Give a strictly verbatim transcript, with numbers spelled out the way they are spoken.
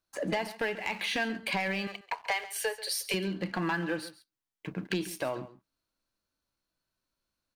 desperate action, Karen attempts to steal the commander's pistol.